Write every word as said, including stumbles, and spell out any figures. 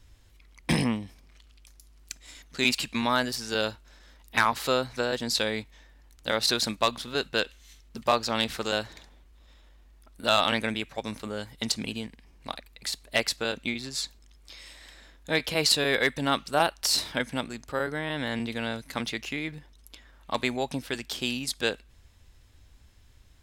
Please keep in mind this is a alpha version, so there are still some bugs with it, but the bugs are only for the they're only going to be a problem for the intermediate, like ex expert users. Okay, so open up that, open up the program, and you're going to come to your cube. I'll be walking through the keys, but